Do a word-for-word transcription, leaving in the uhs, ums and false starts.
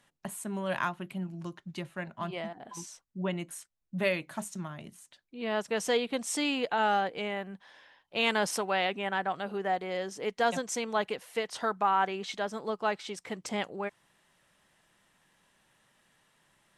a similar outfit can look different on yes. people when it's very customized. Yeah, I was gonna say you can see uh in Anna Sawai, again, I don't know who that is. It doesn't yeah. seem like it fits her body. She doesn't look like she's content wearing